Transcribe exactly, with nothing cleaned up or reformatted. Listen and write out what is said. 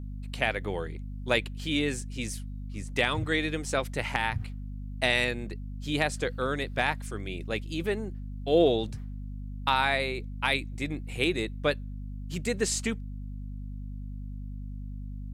category. Like he is, he's he's downgraded himself to hack, and he has to earn it back for me. Like even old, I I didn't hate it, but he did the stupid